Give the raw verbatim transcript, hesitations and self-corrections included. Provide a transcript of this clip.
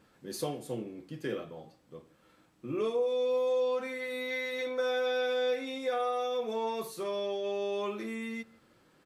mais sans, sans quitter la bande. Donc, Lori me ia wo soli